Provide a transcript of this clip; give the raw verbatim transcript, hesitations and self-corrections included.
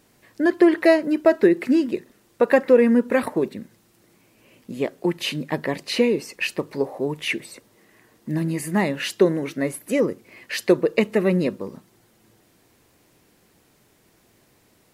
Но только не по той книге, по которой мы проходим. Я очень огорчаюсь, что плохо учусь, но не знаю, что нужно сделать, чтобы этого не было.